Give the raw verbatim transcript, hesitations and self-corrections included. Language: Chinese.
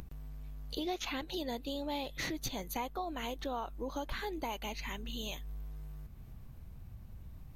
一个产品的定位是潜在购买者如何看待该产品。